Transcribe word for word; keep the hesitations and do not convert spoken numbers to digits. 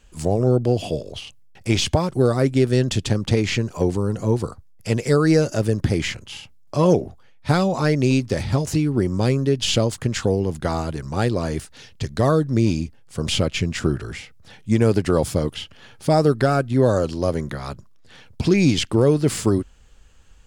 vulnerable holes, a spot where I give in to temptation over and over, an area of impatience. Oh, how I need the healthy, reminded self-control of God in my life to guard me from such intruders. You know the drill, folks. Father God, you are a loving God. Please grow the fruit